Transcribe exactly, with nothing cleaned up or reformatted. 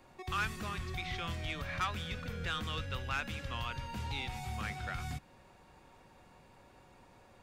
I'm going to be showing you how you can download the Labby mod in Minecraft.